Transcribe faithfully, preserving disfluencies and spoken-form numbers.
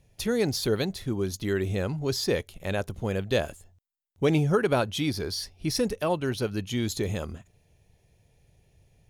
Tyrion's servant, who was dear to him, was sick and at the point of death. When he heard about Jesus, he sent elders of the Jews to him.